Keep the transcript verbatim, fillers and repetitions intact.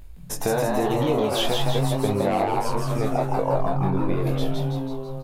Der Regierungschef des Bengals mit Abgeordneten gewählt.